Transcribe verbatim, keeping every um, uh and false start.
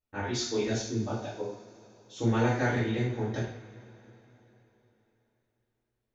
Arrizko idazkun bat dago, Zumalakarregiren kontatu.